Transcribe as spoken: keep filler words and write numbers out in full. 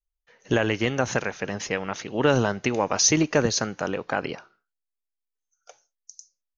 La leyenda hace referencia a una figura de la antigua basílica de Santa Leocadia.